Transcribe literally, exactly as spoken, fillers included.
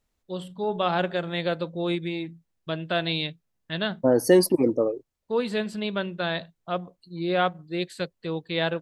उसको बाहर करने का तो कोई भी बनता नहीं है, है ना। हाँ, सेंस नहीं बनता भाई। कोई सेंस नहीं बनता है। अब ये आप देख सकते हो कि यार